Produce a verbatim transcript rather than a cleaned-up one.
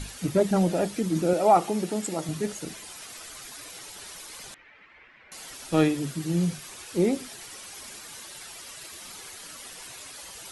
متاكد متاكد انت اوعى تكون بتنصب عشان تكسب. طيب دي ايه